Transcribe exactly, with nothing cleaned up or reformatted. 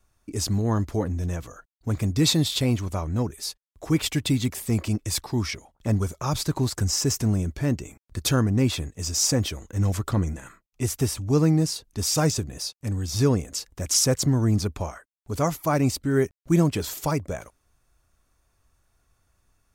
is more important than ever. When conditions change without notice, quick strategic thinking is crucial. And with obstacles consistently impending, determination is essential in overcoming them. It's this willingness, decisiveness, and resilience that sets Marines apart. With our fighting spirit, we don't just fight battles.